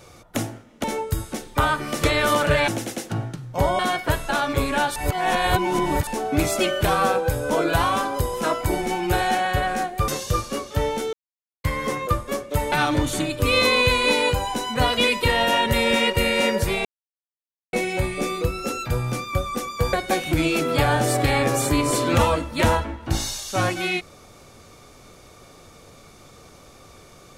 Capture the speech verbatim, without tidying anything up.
Αχ και ωραία, όλα θα τα μοιραστούμε, μυστικά πολλά θα πούμε. Τα μουσική θα γλυκαίνει την ψυχή, τα παιχνίδια, σκέψεις, λόγια θα γίνει.